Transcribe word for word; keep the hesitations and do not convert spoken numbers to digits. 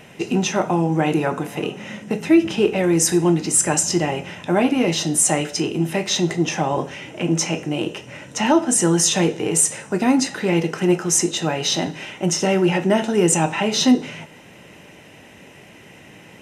Intraoral radiography. The three key areas we want to discuss today are radiation safety, infection control and technique. To help us illustrate this, we're going to create a clinical situation, and today we have Natalie as our patient.